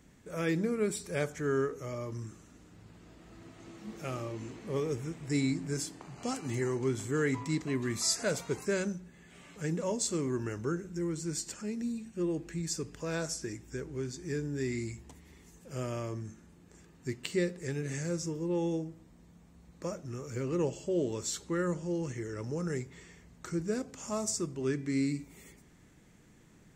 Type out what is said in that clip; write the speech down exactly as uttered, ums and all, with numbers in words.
I noticed after um, um, the, the this button here was very deeply recessed, but then I also remembered there was this tiny little piece of plastic that was in the um, the kit, and it has a little button, a little hole, a square hole here. I'm wondering, could that possibly be